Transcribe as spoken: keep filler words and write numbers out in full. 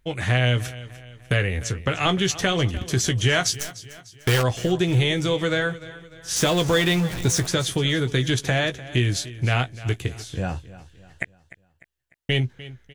don't have that answer. But I'm just telling you, to suggest they are holding hands over there, celebrating the successful year that they just had, is not the case. Yeah. I mean,